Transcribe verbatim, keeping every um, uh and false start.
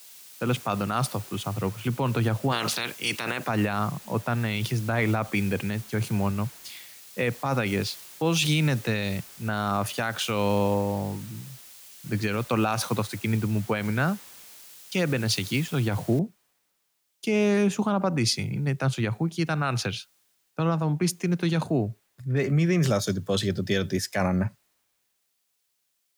Τέλος πάντων, άστο αυτούς τους ανθρώπους. Λοιπόν, το Yahoo Answer ήταν παλιά, όταν είχες dial-up ίντερνετ και όχι μόνο, ε, πάταγες πώς γίνεται να φτιάξω, δεν ξέρω, το λάστιχο του αυτοκίνητου μου που έμεινα, και έμπαινες εκεί στο Yahoo και σου είχαν απαντήσει. Είναι, ήταν στο Yahoo και ήταν answers. Τώρα θα μου πεις τι είναι το Yahoo. Δε, μην δίνεις λάθος εντυπώσεις για το τι ερωτήσεις κάνανε.